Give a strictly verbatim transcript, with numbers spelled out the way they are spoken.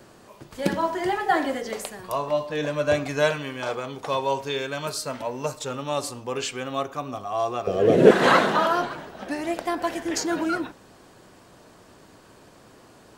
Kahvaltı elemeden gideceksin. Kahvaltı elemeden gider miyim ya? Ben bu kahvaltıyı elemezsem Allah canımı alsın. Barış benim arkamdan ağlar ağlar. Aa, börekten paketin içine koyun.